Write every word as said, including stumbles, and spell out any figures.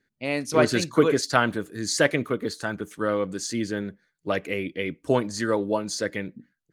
And so it was I think his quickest time to his second quickest time to throw of the season, like a a point zero one second